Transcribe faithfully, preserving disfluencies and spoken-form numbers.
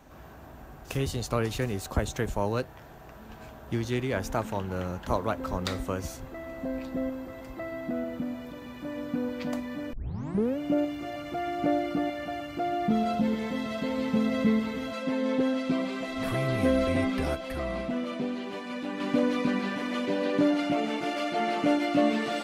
Case installation is quite straightforward. Usually I start from the top right corner first.